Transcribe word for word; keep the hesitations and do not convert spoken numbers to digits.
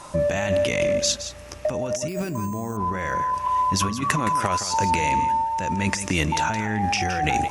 bad games. But what's even more rare is when you come across a game that makes the entire journey